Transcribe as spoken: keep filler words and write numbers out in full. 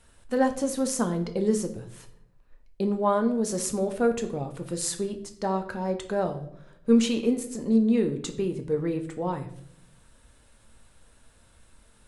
The letters were signed Elizabeth. In one was a small photograph of a sweet, dark-eyed girl whom she instantly knew to be the bereaved wife.